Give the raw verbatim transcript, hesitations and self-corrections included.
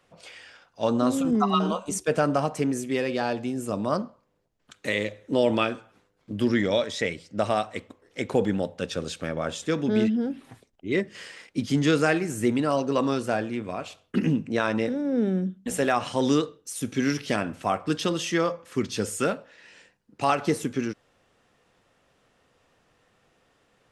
Ondan sonra daha Hmm. no- nispeten daha temiz bir yere geldiğin zaman e, normal duruyor, şey daha ek- eko bir modda çalışmaya başlıyor. Bu Hı bir hı. özelliği. İkinci özelliği zemin algılama özelliği var. Yani Hmm. mesela halı süpürürken farklı çalışıyor fırçası. Parke süpürür